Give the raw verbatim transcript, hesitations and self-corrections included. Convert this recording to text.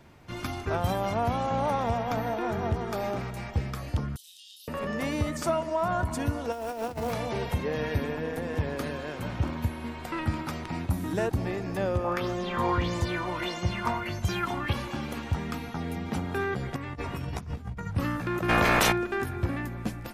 Ah, you need someone to love, yeah. Let me know.